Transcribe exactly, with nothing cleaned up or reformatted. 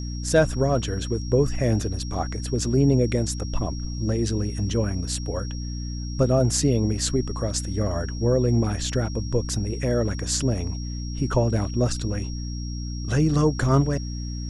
Seth Rogers, with both hands in his pockets, was leaning against the pump, lazily enjoying the sport. But on seeing me sweep across the yard, whirling my strap of books in the air like a sling, he called out lustily, "Lay low, Conway.